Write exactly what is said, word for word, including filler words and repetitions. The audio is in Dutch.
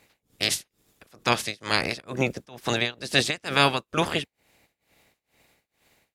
is fantastisch, maar is ook niet de top van de wereld. Dus er zitten wel wat ploegjes